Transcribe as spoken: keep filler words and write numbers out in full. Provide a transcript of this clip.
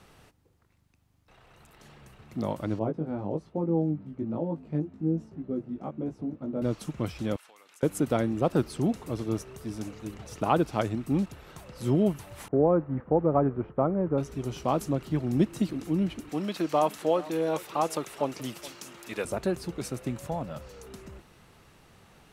Genau, eine weitere Herausforderung, die genaue Kenntnis über die Abmessung an deiner Zugmaschine erfordert. Setze deinen Sattelzug, also das, diesen, das Ladeteil hinten, so vor die vorbereitete Stange, dass ihre schwarze Markierung mittig und unmittelbar vor der Fahrzeugfront liegt. Nee, der Sattelzug ist das Ding vorne.